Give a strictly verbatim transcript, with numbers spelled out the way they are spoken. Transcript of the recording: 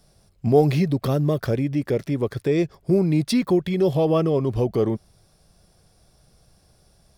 મોંઘી દુકાનમાં ખરીદી કરતી વખતે હું નીચી કોટીનો હોવાનો અનુભવ કરું.